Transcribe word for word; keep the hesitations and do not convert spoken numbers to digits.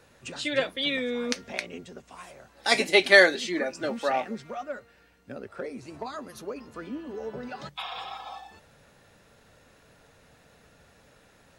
Just shootout for you. Pan into the fire. I can take care of the shootouts, no problem. Sam's brother. Now the crazy varmint's waiting for you over yonder.